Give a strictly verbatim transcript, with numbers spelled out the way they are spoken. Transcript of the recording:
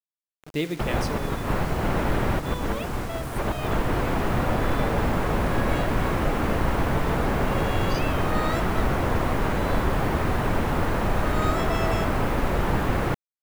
David Castle.